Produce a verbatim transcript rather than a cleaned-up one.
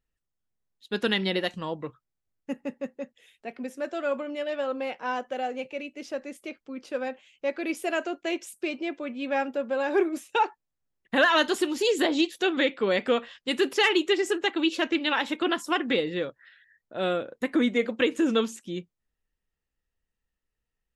Jsme to neměli tak nobl. Tak my jsme to nobl měli velmi a teda některý ty šaty z těch půjčoven, jako když se na to teď zpětně podívám, to byla hrůza. Hele, ale to si musíš zažít v tom věku, jako, mě to třeba líto, že jsem takový šaty měla až jako na svatbě, že jo, uh, takový ty jako princeznovský.